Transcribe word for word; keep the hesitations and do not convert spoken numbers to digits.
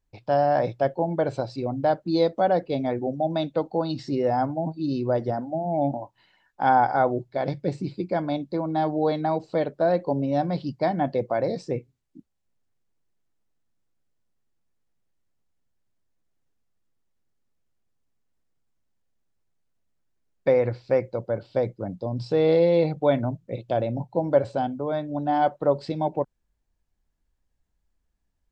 Esta, esta conversación da pie para que en algún momento coincidamos y vayamos a, a buscar específicamente una buena oferta de comida mexicana, ¿te parece? Perfecto, perfecto. Entonces, bueno, estaremos conversando en una próxima oportunidad.